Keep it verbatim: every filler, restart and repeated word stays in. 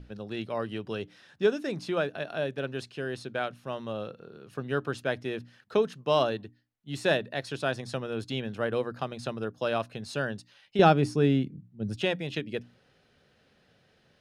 in the league, arguably. The other thing, too, I, I, I, that I'm just curious about from uh, from your perspective, Coach Bud, you said exercising some of those demons, right, overcoming some of their playoff concerns. He obviously wins the championship. You get